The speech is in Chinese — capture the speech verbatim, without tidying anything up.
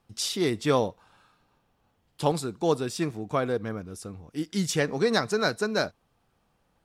一切就从此过着幸福快乐美满的生活。以以前我跟你讲，真的真的，